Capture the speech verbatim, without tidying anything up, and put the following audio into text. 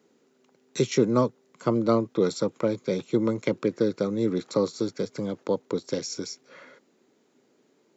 IT should not come down to A surprise that human capital is the only resource that Singapore possesses